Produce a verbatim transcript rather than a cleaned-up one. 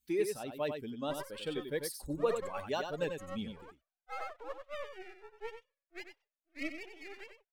તે સાઈ-ફાઈ ફિલ્મમાં special effects ખૂબ જ વાહિયાત અને જૂની હતી.